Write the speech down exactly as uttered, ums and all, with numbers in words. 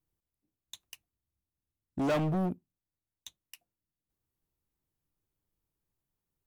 lambu,